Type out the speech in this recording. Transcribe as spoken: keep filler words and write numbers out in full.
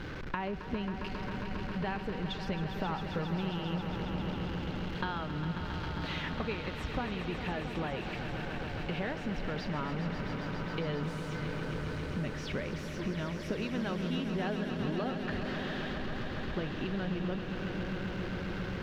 I think that's an interesting thought for me. Um, okay, it's funny because, like, Harrison's first mom is mixed race, you know? So even though he doesn't look, like, even though he looked